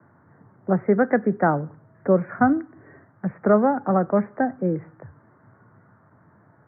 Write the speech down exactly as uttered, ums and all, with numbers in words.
La seva capital, Tórshavn, es troba a la costa est.